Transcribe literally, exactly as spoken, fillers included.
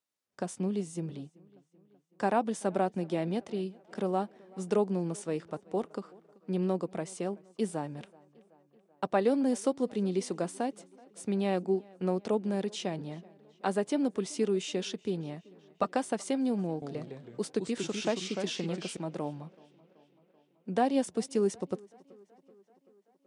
коснулись земли. Корабль с обратной геометрией крыла вздрогнул на своих подпорках, немного просел и замер. Опаленные сопла принялись угасать, сменяя гул на утробное рычание, а затем на пульсирующее шипение, пока совсем не умолкли, уступив шуршащей тишине космодрома. Дарья спустилась по под...